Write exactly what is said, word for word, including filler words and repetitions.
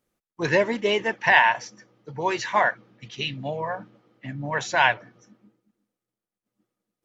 With every day that passed, the boy's heart became more and more silent.